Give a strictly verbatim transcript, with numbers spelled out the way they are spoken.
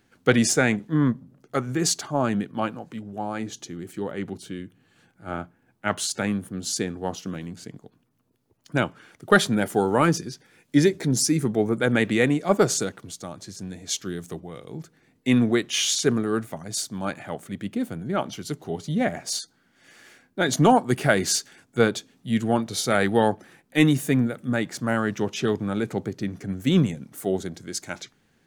But he's saying, mm, at this time, it might not be wise to if you're able to uh, abstain from sin whilst remaining single. Now, the question therefore arises, is it conceivable that there may be any other circumstances in the history of the world in which similar advice might helpfully be given? And the answer is, of course, yes. Now, it's not the case that you'd want to say, well, anything that makes marriage or children a little bit inconvenient falls into this category.